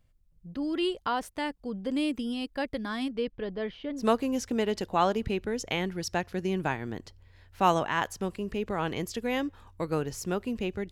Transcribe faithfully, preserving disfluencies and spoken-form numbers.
दूरी आस्तै कुद्दने दियें घटनाएं दे प्रदर्शन. Smoking is committed to quality papers and respect for the environment. Follow at Smoking Paper on Instagram or go to smoking paper